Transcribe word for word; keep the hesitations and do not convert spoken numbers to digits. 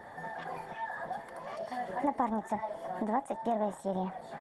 Напарница, двадцать первая серия.